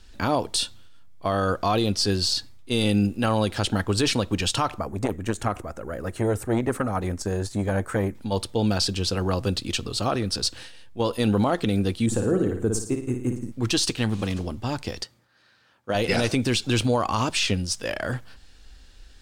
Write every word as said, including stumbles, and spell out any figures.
out our audiences in not only customer acquisition, like we just talked about. We did. We just talked about that, right? Like here are three different audiences. You got to create multiple messages that are relevant to each of those audiences. Well, in remarketing, like you said earlier, that's it, it, it, we're just sticking everybody into one bucket, right? Yeah. And I think there's there's more options there.